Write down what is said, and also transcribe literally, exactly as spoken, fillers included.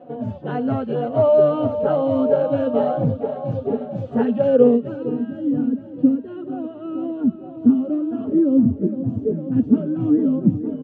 قلاد افتاده به من سگه رو شده با سار اللهی و بچه اللهی و